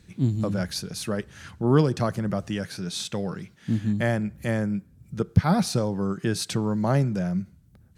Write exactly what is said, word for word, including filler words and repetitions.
mm-hmm. of Exodus, right? We're really talking about the Exodus story. Mm-hmm. And and the Passover is to remind them